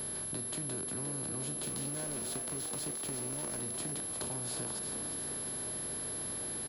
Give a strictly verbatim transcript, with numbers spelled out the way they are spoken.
L'étude longitudinale s'oppose conceptuellement à l'étude transverse.